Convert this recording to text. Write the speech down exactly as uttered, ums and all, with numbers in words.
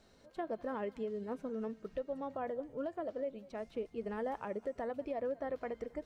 உற்சாகத்துல அழுத்தியதுன்னு தான் சொல்லணும். புட்டு பொம்மா பாடலும் உலக அளவில் ரீச் ஆச்சு. இதனால அடுத்த தளபதி அறுபத்தாறு படத்திற்கு